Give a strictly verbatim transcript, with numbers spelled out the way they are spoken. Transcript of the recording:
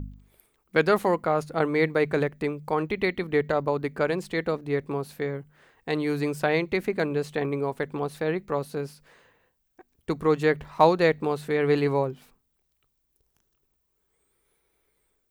Weather forecasts are made by collecting quantitative data about the current state of the atmosphere and using scientific understanding of atmospheric process to project how the atmosphere will evolve.